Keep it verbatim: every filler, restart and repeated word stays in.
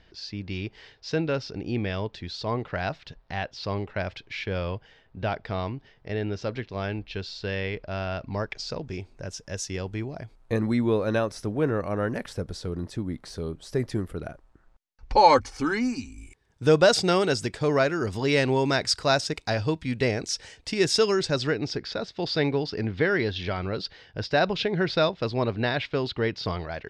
C D, send us an email to songcraft at songcraftshow dot com, and in the subject line just say uh, Mark Selby. That's S E L B Y. And we will announce the winner on our next episode in two weeks, so stay tuned for that. Part three. Though best known as the co-writer of Leanne Womack's classic I Hope You Dance, Tia Sillers has written successful singles in various genres, establishing herself as one of Nashville's great songwriters.